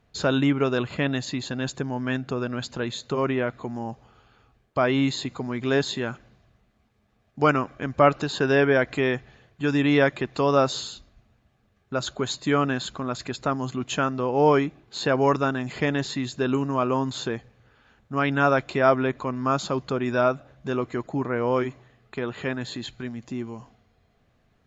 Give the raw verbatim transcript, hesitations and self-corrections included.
al libro del Génesis en este momento de nuestra historia como país y como iglesia? Bueno, en parte se debe a que yo diría que todas las cuestiones con las que estamos luchando hoy se abordan en Génesis del uno al once. No hay nada que hable con más autoridad de lo que ocurre hoy que el Génesis primitivo.